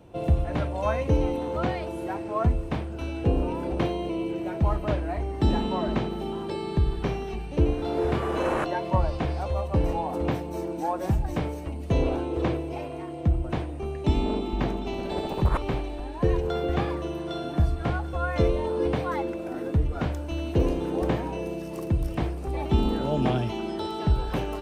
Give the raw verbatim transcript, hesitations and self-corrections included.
And the boy? Boy. Young boy? Young boy bird, right? Young boy. Young boy. How about more? More than?